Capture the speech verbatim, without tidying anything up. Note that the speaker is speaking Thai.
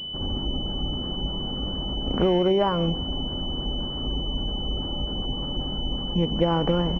รู้หรือยังเหยียดยาวด้วย